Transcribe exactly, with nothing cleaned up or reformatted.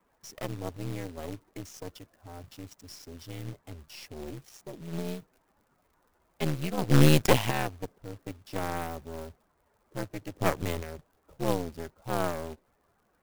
and loving your life is such a conscious decision and choice that you make. And you don't need to have the perfect job or perfect apartment or clothes or car or